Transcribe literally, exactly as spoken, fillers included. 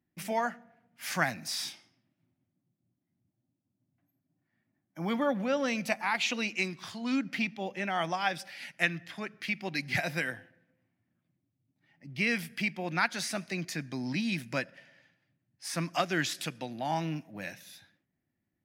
for friends. And when we're willing to actually include people in our lives and put people together, give people not just something to believe, but some others to belong with,